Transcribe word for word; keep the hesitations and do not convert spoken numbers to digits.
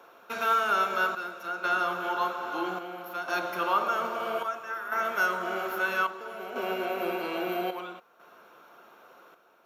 ما ابتلاه ربه فأكرمه ونعمه فيقول